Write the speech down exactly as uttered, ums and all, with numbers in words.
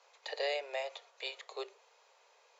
Today might be good